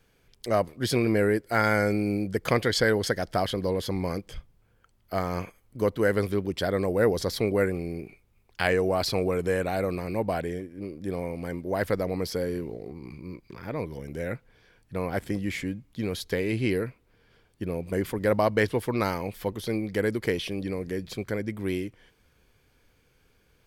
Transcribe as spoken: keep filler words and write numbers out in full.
uh, recently married, and the contract said it was like a thousand dollars a month. Uh, go to Evansville, which I don't know where it was. That's somewhere in Iowa, somewhere there. I don't know, nobody. You know, my wife at that moment said, well, I don't go in there. You know, I think you should, you know, stay here. You know, maybe forget about baseball for now. Focus on get education. You know, get some kind of degree.